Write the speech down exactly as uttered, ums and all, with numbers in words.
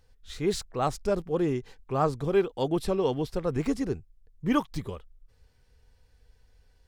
শেষ ক্লাসটার পরে ক্লাসঘরের অগোছালো অবস্থাটা দেখেছিলেন? বিরক্তিকর!